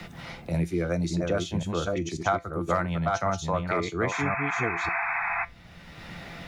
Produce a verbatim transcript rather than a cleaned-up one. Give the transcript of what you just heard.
And if you have any suggestions for a future topic regarding an insurance law case or issue,